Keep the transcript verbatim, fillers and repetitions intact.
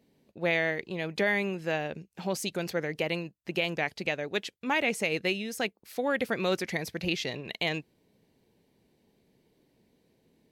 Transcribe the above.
where, you know, during the whole sequence where they're getting the gang back together, which, might I say, they use like four different modes of transportation, and